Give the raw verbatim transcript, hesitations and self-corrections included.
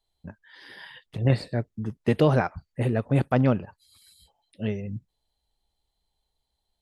¿no? Tenés la- de, de todos lados, es la comida española. Eh,